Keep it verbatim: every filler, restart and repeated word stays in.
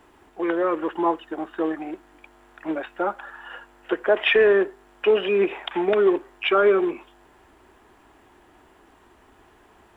появяват в малките населени места. Така че този мой отчаян